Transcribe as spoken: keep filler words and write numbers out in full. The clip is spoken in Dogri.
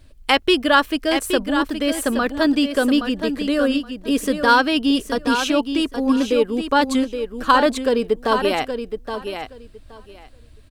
एपिग्राफिकल सबूत दे समर्थन दी कमी गी दिखदे होई इस दाह्‌वे गी अतिशयोक्तिपूर्ण दे रूपा च खारज करी दित्ता गेआ ऐ।